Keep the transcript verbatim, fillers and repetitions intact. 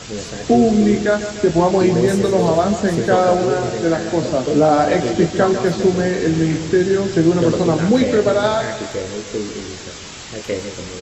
públicas, que podamos ir viendo los avances en cada una de las cosas. La ex fiscal que asume el ministerio es una persona muy preparada.